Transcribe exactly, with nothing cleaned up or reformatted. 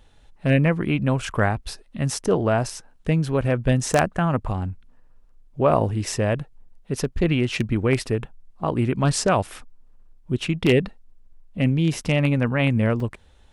and I never eat no scraps, and still less things what have been sat down upon. Well, he said, it's a pity it should be wasted. I'll eat it myself. Which he did, and me standing in the rain there looking.